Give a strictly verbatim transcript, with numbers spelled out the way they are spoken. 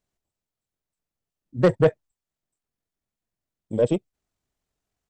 ب ب. ماشي.